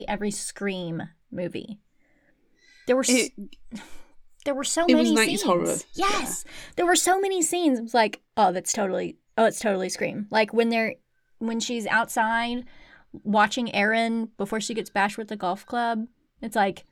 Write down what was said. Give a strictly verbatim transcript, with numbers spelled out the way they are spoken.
every Scream movie. There were it, s- there were so it many was nineties scenes. Horror. Yes, yeah. There were so many scenes. It was like, oh, that's totally, oh, it's totally Scream. Like when they're when she's outside watching Erin before she gets bashed with the golf club. It's like,